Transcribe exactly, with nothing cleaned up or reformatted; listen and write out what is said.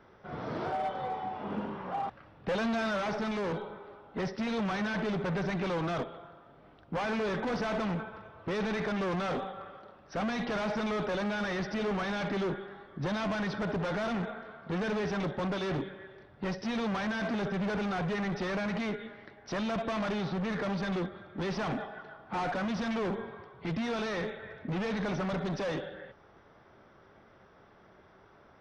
తెలంగాణ రాష్ట్రంలో ఎస్టీలు మైనార్టీలు పెద్ద సంఖ్యలో ఉన్నారు. వారిలో ఎక్కువ శాతం పేదరికంలో ఉన్నారు. సమైక్య రాష్ట్రంలో తెలంగాణ ఎస్టీలు మైనార్టీలు జనాభా నిష్పత్తి ప్రకారం రిజర్వేషన్లు పొందలేదు. ఎస్టీలు మైనార్టీల స్థితిగతులను అధ్యయనం చేయడానికి చెల్లప్ప మరియు సుధీర్ కమిషన్లు వేశాం. ఆ కమిషన్లు ఇటీవలే నివేదికలు సమర్పించాయి.